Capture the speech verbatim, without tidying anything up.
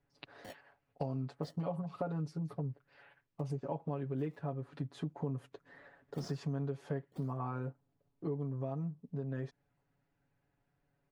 Und was mir auch noch gerade in den Sinn kommt, was ich auch mal überlegt habe für die Zukunft, dass ich im Endeffekt mal irgendwann in den nächsten